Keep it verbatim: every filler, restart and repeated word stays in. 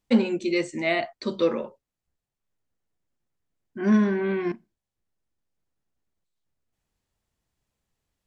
人気ですね、トトロ。うんうん。